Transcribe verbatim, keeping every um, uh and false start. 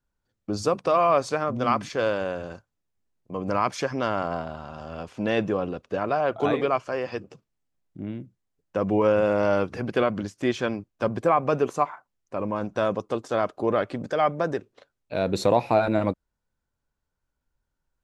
بالظبط اه، اصل احنا ما مم. بنلعبش ما بنلعبش احنا في نادي ولا بتاع، لا كله ايوه. بيلعب في اي حته. مم. طب وبتحب تلعب بلاي ستيشن؟ طب بتلعب بدل صح؟ طالما انت بطلت تلعب كوره اكيد بتلعب بدل. آه، بصراحه انا